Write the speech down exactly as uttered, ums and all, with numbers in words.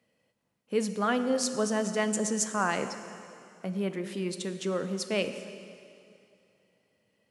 His blindness was as dense as his hide, and he had refused to abjure his faith.